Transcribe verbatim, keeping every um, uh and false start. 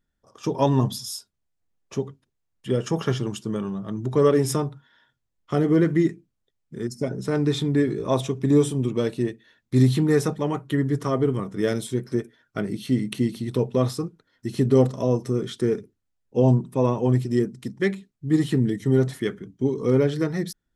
Çok anlamsız. Çok ya çok şaşırmıştım ben ona. Hani bu kadar insan hani böyle bir e, sen, sen de şimdi az çok biliyorsundur belki birikimli hesaplamak gibi bir tabir vardır. Yani sürekli hani iki iki iki toplarsın. iki dört altı işte on falan on iki diye gitmek birikimli, kümülatif yapıyor. Bu öğrencilerin hepsi